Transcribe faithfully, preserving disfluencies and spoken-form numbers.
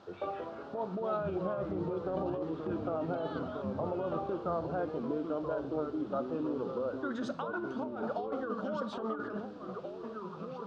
My boy, I ain't hacking, bitch. I'm a level six time hacking. I'm a level six time hacking, bitch. I'm back northeast. I came in with a butt. Dude, just unplug all your cords from your computer.